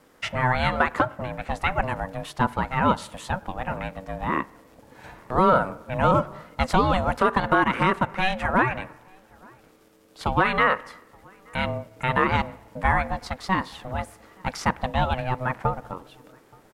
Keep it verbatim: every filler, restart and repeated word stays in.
and my company, because they would never do stuff like that. Oh, it's too simple. We don't need to do that. Wrong, you know? It's only, we're talking about a half a page of writing. So why not? And, and I had very good success with acceptability of my protocols.